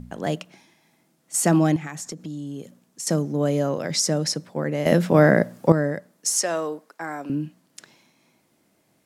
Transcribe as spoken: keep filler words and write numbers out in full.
like someone has to be so loyal or so supportive or or so um,